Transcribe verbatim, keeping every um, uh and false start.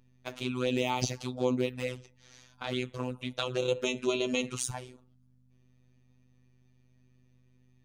Aquilo ele acha que o gordo é dele. Aí pronto, então de repente o elemento saiu.